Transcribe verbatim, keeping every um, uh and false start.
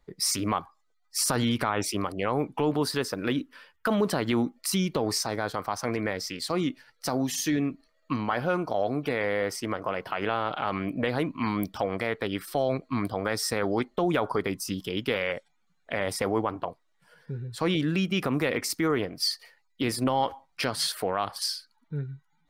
市民、世界市民 ，you know global citizen， 你根本就係要知道世界上發生啲咩事，所以就算唔係香港嘅市民過嚟睇啦，嗯，你喺唔同嘅地方、唔同嘅社會都有佢哋自己嘅誒、呃、社會運動，嗯、所以呢啲咁嘅 experience is not just for us。嗯